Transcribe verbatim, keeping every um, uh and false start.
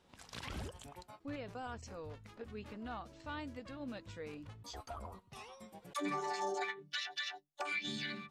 We're Bartalk, but we cannot find the dormitory.